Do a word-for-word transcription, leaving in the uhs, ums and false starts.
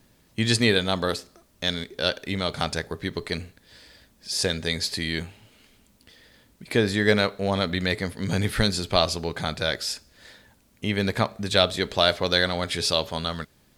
You just need a number and an email contact where people can send things to you, because you're going to want to be making as many friends as possible contacts. Even the the jobs you apply for, they're going to want your cell phone number.